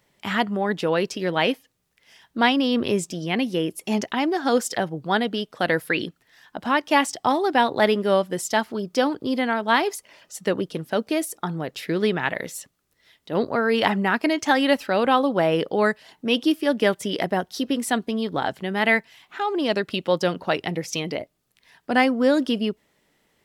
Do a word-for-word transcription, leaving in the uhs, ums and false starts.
add more joy to your life? My name is Deanna Yates, and I'm the host of Wanna Be Clutter-Free, a podcast all about letting go of the stuff we don't need in our lives so that we can focus on what truly matters. Don't worry, I'm not going to tell you to throw it all away or make you feel guilty about keeping something you love, no matter how many other people don't quite understand it. But I will give you